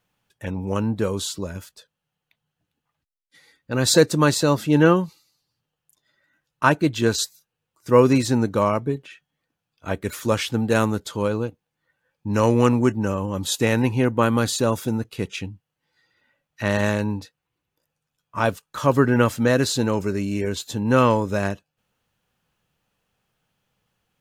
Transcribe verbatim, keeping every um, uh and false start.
and one dose left. And I said to myself, you know, I could just throw these in the garbage. I could flush them down the toilet. No one would know. I'm standing here by myself in the kitchen, and I've covered enough medicine over the years to know that